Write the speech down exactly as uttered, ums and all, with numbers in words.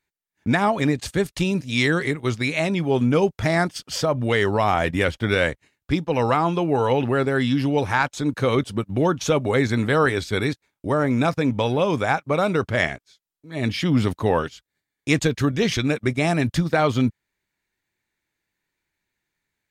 Now in its fifteenth year, it was the annual No Pants subway ride yesterday. People around the world wear their usual hats and coats, but board subways in various cities wearing nothing below that but underpants. And shoes, of course. It's a tradition that began in two thousand